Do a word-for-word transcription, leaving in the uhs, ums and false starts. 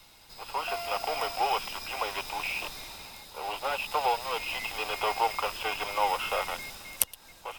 Услышать знакомый голос любимой ведущей. Узнать, что волнует жителей на другом конце земного шара.